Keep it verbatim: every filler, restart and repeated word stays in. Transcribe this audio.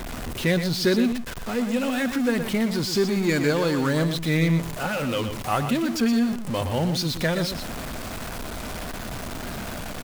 Kansas City? I, you know, after that Kansas City and L A Rams game, I don't know, I'll give it to you. Mahomes is kind of...